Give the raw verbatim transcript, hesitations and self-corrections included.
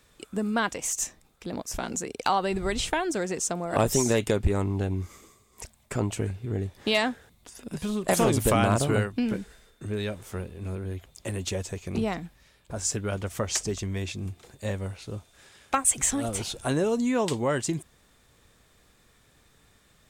the maddest Guillemots fans? Are they the British fans, or is it somewhere else? I think they go beyond um, country, really. Yeah. Everyone's a bit fans mad, were mm. really up for it, you know, really energetic, and yeah. as I said, we had their first stage invasion ever, so that's exciting. That was, and they all knew all the words. Even